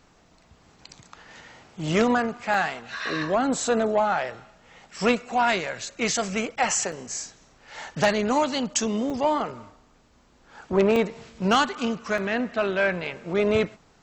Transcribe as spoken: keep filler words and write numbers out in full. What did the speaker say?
Humankind, once in a while, requires, is of the essence, that in order to move on, we need not incremental learning, we need